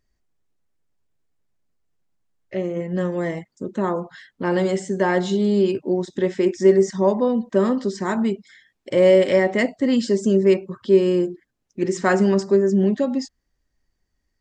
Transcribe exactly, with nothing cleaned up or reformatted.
É, não é, total. Lá na minha cidade, os prefeitos, eles roubam tanto, sabe? É, é até triste, assim, ver, porque eles fazem umas coisas muito absurdas.